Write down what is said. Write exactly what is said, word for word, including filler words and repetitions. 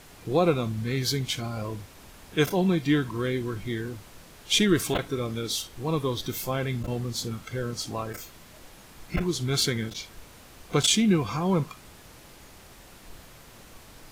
What an amazing child! If only dear Gray were here. She reflected on this, one of those defining moments in a parent's life. He was missing it, but she knew how imp-